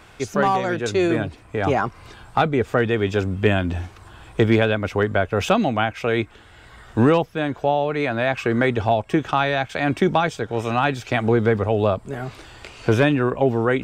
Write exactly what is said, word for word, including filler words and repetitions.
smaller tube. Yeah. yeah. I'd be afraid they would just bend if you had that much weight back there. Some of them actually real thin quality, and they actually made to haul two kayaks and two bicycles, and I just can't believe they would hold up. Yeah. Because then you're overrating